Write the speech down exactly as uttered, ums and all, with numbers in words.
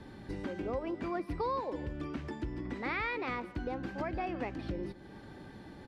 They're going to a school. A man asked them for directions.